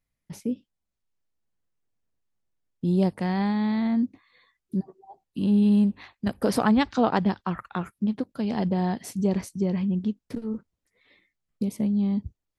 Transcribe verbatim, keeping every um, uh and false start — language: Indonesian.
sih? Iya kan? Nemuin. Nah, kok- soalnya kalau ada arc-arcnya tuh kayak ada sejarah-sejarahnya gitu biasanya.